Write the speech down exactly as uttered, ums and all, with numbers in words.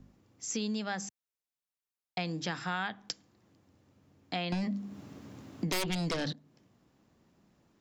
Srinivas and Jahat and Devinder.